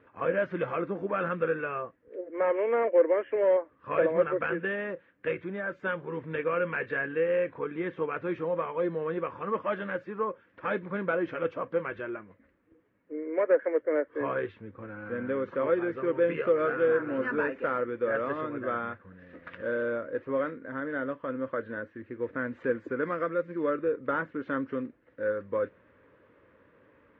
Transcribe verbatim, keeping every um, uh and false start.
آقای رسولی حالتون خوبه الحمدلله؟ ممنونم قربان شما. خواهش می‌کنم. بنده قیتونی هستم، حروف نگار مجله. کلیه صحبت‌های شما و آقای مومنی و خانم خواجه نصیر رو تایپ می‌کنیم برای ان شاءالله چاپ مجله‌مون. ما در خدمتتون هستیم. خواهش می‌کنم. زنده باشید آقای دکتر. بریم سراغ موضوع سربه‌داران و اتفاقا همین الان خانم خواجه نصیر که گفتن سلسله، من قبل از اینکه وارد بحث بشم چون با